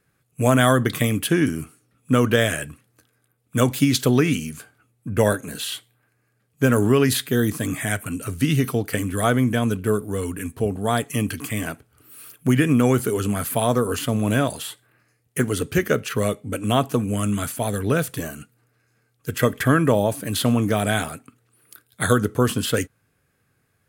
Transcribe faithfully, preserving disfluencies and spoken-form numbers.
One hour became two. No dad. No keys to leave. Darkness. Then a really scary thing happened. A vehicle came driving down the dirt road and pulled right into camp. We didn't know if it was my father or someone else. It was a pickup truck, but not the one my father left in. The truck turned off and someone got out. I heard the person say,